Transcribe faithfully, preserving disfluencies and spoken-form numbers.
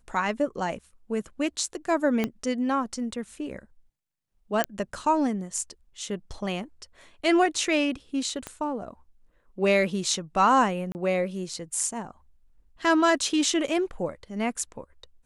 private life with which the government did not interfere, what the colonist should plant, and what trade he should follow, where he should buy and where he should sell, how much he should import and export,